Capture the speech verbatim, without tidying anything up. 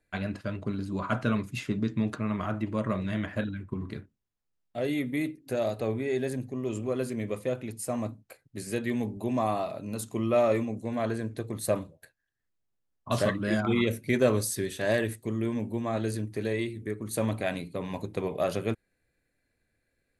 حاجه انت فاهم كل اسبوع، حتى لو مفيش في البيت ممكن انا معدي بره من اي محل اكل كده. اي بيت طبيعي لازم كل اسبوع لازم يبقى فيه اكلة سمك، بالذات يوم الجمعة الناس كلها يوم الجمعة لازم تاكل سمك. مش عارف حصل ايه ليه. ليا في كده، بس مش عارف كل يوم الجمعة لازم تلاقي بياكل سمك. يعني لما كنت ببقى شغال